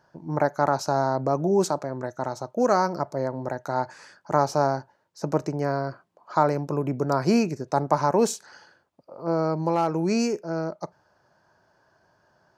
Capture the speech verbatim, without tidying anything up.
mereka rasa bagus, apa yang mereka rasa kurang, apa yang mereka rasa sepertinya hal yang perlu dibenahi gitu, tanpa harus uh, melalui uh,